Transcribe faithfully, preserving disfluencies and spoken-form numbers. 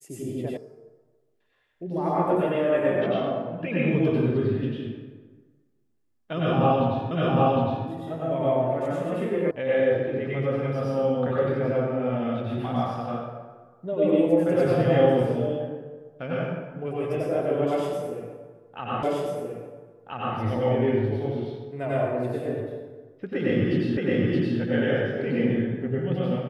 seguinte, o mapa também é legal. Tem outra depois disso. Unbound, Unbound. Unbound. É, tem uma animação caracterizada de massa, tá? Não, e o movimento da é? O movimento da eu acho estranho. Ah, eu acho estranho. Ah, mas não é o mesmo. Não, é diferente. Você tem limite, tem limite, você tem limite, não.